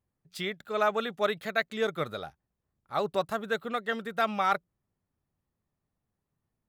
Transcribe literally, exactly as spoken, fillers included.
chit କଲା ବୋଲି ପରୀକ୍ଷାଟା clear କରିଦେଲା, ଆଉ ତଥାପି ଦେଖୁନ କେମିତି ତା' ମାର୍କ